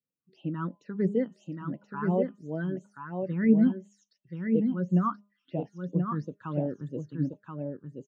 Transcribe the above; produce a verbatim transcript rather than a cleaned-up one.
came out to resist. Came out the crowd to resist. Was the crowd very was mixed. Very it mixed. Was not just it was workers not of color resisting of color resisting.